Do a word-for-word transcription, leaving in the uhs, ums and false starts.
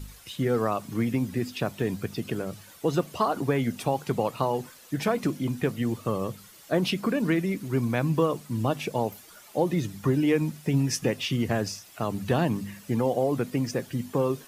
tear up reading this chapter in particular was the part where you talked about how you tried to interview her and she couldn't really remember much of all these brilliant things that she has um, done, you know, all the things that people